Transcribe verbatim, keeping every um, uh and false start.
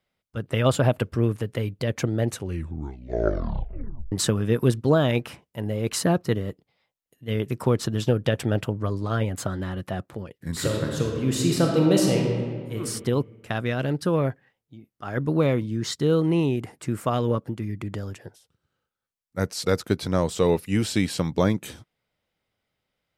but they also have to prove that they detrimentally rely. And so if it was blank and they accepted it, they, the court said there's no detrimental reliance on that at that point. So, so if you see something missing, it's still caveat emptor, you, buyer beware, you still need to follow up and do your due diligence. That's that's good to know. So if you see some blank